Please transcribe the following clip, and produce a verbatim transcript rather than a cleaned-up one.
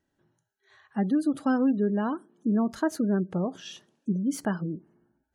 À deux ou trois rues de là, il entra sous un porche, il disparut.